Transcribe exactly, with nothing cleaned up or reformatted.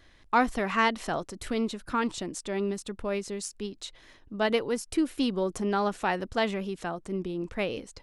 Arthur had felt a twinge of conscience during Mister Poyser's speech, but it was too feeble to nullify the pleasure he felt in being praised.